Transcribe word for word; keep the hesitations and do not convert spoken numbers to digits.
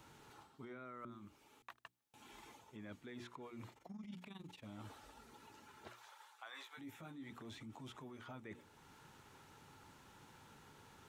We are um, in a place called Curicancha, and it's very funny because in Cusco we have the